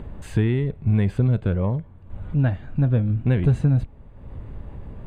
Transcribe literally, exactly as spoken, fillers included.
Jsi, nejsem hetero? Ne, nevím. Nevíš? To si nes...